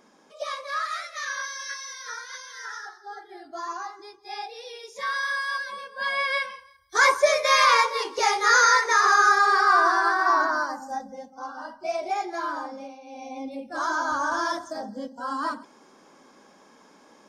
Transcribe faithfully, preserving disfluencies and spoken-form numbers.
सदका